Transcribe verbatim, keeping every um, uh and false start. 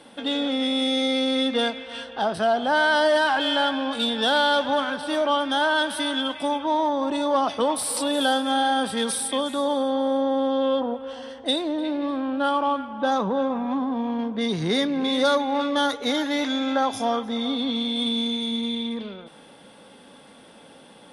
أفلا يعلم إذا بعثر ما في القبور وحصل ما في الصدور إن ربهم بهم يومئذ لخبير.